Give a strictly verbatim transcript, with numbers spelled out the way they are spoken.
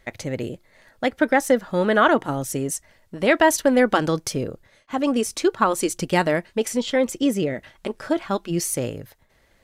activity. Like Progressive home and auto policies, they're best when they're bundled too. Having these two policies together makes insurance easier and could help you save.